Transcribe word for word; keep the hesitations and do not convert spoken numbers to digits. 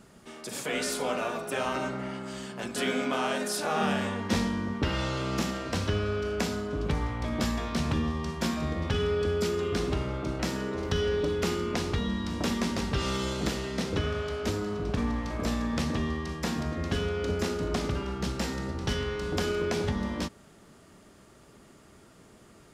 to face what I've done and do my time.